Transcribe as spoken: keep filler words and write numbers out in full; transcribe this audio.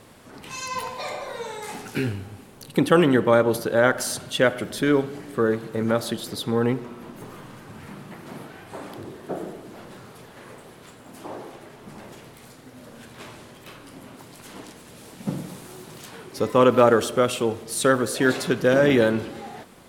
You can turn in your Bibles to Acts chapter two for a, a message this morning. So I thought about our special service here today, and